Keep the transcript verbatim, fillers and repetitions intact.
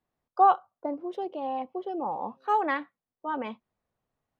ก็เป็นผู้ช่วยแก ผู้ช่วยหมอ เข้านะ ว่าไหม?